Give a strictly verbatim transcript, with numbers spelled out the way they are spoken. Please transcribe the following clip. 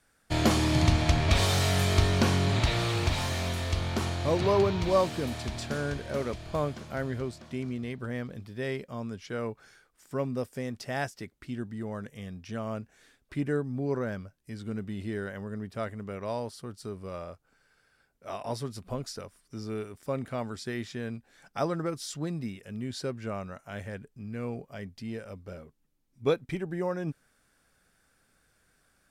Hello and welcome to Turned Out a Punk. I'm your host, Damian Abraham, and today on the show, from the fantastic Peter Bjorn and John, Peter Murem is going to be here, and we're going to be talking about all sorts of uh, uh, all sorts of punk stuff. This is a fun conversation. I learned about Swindie, a new subgenre I had no idea about. But Peter Bjorn and